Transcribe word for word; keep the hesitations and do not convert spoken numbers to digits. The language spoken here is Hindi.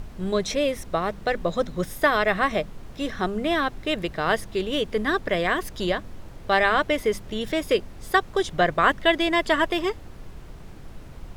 मुझे इस बात पर बहुत गुस्सा आ रहा है कि हमने आपके विकास के लिए इतना प्रयास किया, पर आप इस इस्तीफे से सब कुछ बर्बाद कर देना चाहते हैं।